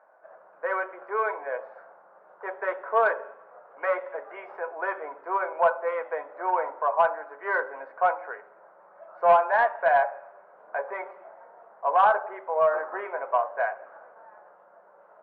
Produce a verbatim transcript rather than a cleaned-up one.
they would be doing this if they could make a decent living doing what they have been doing for hundreds of years in this country. So on that fact, I think a lot of people are in agreement about that.